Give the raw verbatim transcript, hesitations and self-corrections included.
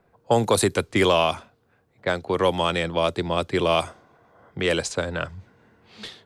onko sitä tilaa, ikään kuin romaanien vaatimaa tilaa mielessä enää?